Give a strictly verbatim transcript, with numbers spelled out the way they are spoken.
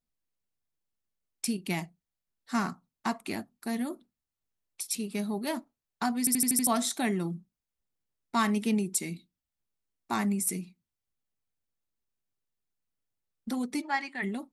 ठीक है। हाँ, अब क्या करो? ठीक है, हो गया। अब इसे वॉश कर लो पानी के नीचे, पानी से। दो तीन बारी कर लो।